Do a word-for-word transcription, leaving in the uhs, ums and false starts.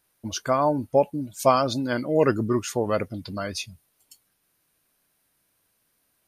Om skalen, potten, fazen en oare gebrûksfoarwerpen te meitsjen.